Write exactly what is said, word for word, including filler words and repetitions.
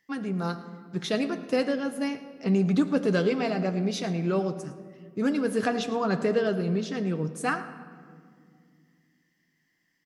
מדהימה, וכשאני בתדר הזה, אני בדיוק בתדרים האלה, אגב, עם מי שאני לא רוצה. ואם אני מצליחה לשמור על התדר הזה עם מי שאני רוצה,